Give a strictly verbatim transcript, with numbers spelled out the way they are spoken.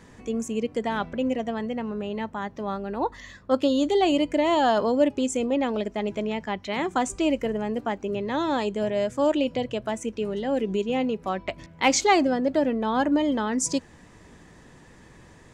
Things இருக்குதா அப்படிங்கிறத வந்து நம்ம மெயினாக பார்த்து வாங்கணும். ஓகே, இதில் இருக்கிற ஒவ்வொரு பீஸையுமே நான் உங்களுக்கு தனித்தனியாக காட்டுறேன். ஃபஸ்ட்டு இருக்கிறது வந்து பார்த்திங்கன்னா இது ஒரு ஃபோர் லிட்டர் கெப்பாசிட்டி உள்ள ஒரு பிரியாணி பாட்டு. ஆக்சுவலாக இது வந்துட்டு ஒரு நார்மல் நான்ஸ்டிக்